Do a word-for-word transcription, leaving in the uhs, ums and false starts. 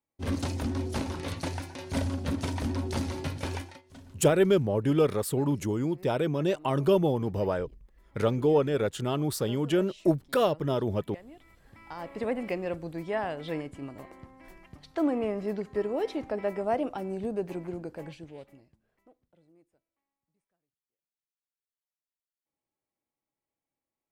જ્યારે મેં મોડ્યુલર રસોડું જોયું ત્યારે મને અણગમો અનુભવાયો. રંગો અને રચનાનું સંયોજન ઉબકા આપનારું હતું. Переводить Гомера буду я, Женя Тимонова. Что мы имеем в виду в первую очередь, когда говорим, они любят друг друга как животные?